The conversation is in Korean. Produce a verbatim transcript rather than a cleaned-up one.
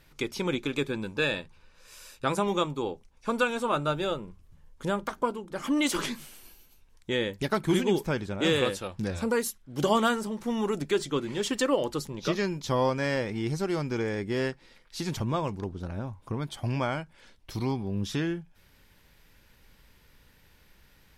팀을 이끌게 됐는데 양상무 감독 현장에서 만나면 그냥 딱 봐도 그냥 합리적인 예 약간 교수님 그리고, 스타일이잖아요. 예, 그렇죠. 네. 상당히 무던한 성품으로 느껴지거든요. 실제로 어떻습니까? 시즌 전에 이 해설위원들에게 시즌 전망을 물어보잖아요. 그러면 정말 두루뭉실